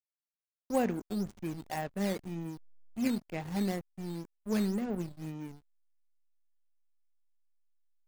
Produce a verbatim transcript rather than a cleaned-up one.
ورؤوس الآباء للكهنة واللاويين.